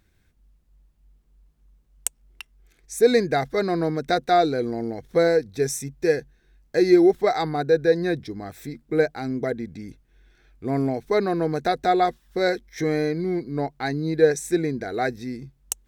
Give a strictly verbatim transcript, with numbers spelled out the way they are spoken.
Silinda ƒe nɔnɔmetata le lɔlɔ̃ ƒe dzesi te eye woƒe amadede nye dzomafi kple aŋgbaɖiɖi. Lɔlɔ̃ ƒe nɔnɔmetata la ƒe tsyɔ̃enu nɔ anyi ɖe silinda la dzi.